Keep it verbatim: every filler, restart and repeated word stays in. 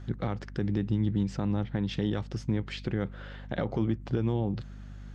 Artık tabii dediğin gibi insanlar hani şey yaftasını yapıştırıyor. E, okul bitti de ne oldu?